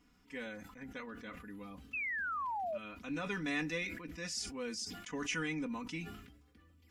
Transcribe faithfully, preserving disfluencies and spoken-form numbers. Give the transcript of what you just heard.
uh, I think that worked out pretty well. Uh, another mandate with this was torturing the monkey.